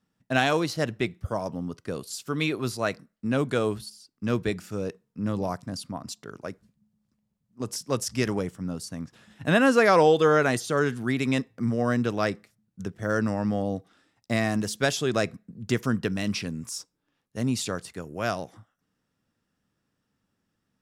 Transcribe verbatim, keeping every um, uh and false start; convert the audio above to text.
And I always had a big problem with ghosts. For me, it was like no ghosts, no Bigfoot, no Loch Ness Monster. Like, let's let's get away from those things. And then as I got older and I started reading it more into like the paranormal and especially like different dimensions, then you start to go, well,